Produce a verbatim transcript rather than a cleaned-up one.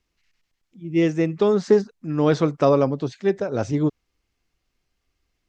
Y desde entonces no he soltado la motocicleta, la sigo.